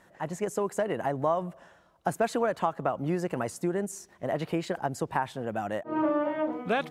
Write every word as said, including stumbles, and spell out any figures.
I just get so excited. I love, especially when I talk about music and my students and education, I'm so passionate about it. That